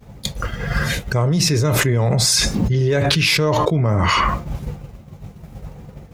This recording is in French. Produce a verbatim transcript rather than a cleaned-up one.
Parmi ses influences, il y a Kishore Kumar.